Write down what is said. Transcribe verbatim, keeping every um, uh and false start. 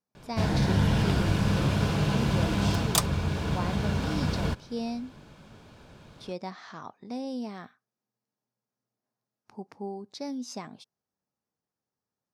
在池子里游园去玩了一整天，觉得好累呀。噗噗正想